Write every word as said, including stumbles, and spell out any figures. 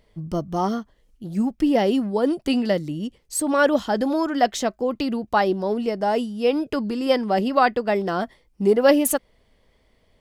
ಅಬ್ಬಬ್ಬಾ! ಯು.ಪಿ.ಐ. ಒಂದ್ ತಿಂಗ್ಳಲ್ಲಿ ಸುಮಾರು ಹದಿಮೂರು ಲಕ್ಷ ಕೋಟಿ ರೂಪಾಯಿ ಮೌಲ್ಯದ ಎಂಟು ಬಿಲಿಯನ್ ವಹಿವಾಟುಗಳ್ನ ನಿರ್ವಹಿಸಕ್